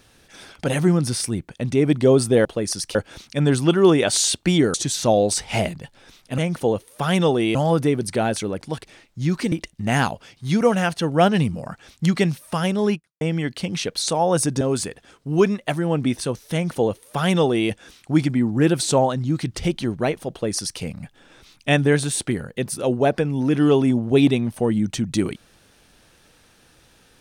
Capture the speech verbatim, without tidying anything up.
But everyone's asleep, and David goes there, places care, and there's literally a spear to Saul's head. And thankful if finally all of David's guys are like, look, you can eat now. You don't have to run anymore. You can finally claim your kingship. Saul as it knows it. Wouldn't everyone be so thankful if finally we could be rid of Saul and you could take your rightful place as king? And there's a spear. It's a weapon literally waiting for you to do it.